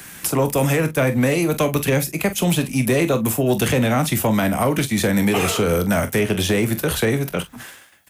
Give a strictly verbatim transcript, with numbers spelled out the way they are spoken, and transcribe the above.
Ze loopt al een hele tijd mee wat dat betreft. Ik heb soms het idee dat bijvoorbeeld de generatie van mijn ouders... die zijn inmiddels uh, nou, tegen de zeventig, zeventig...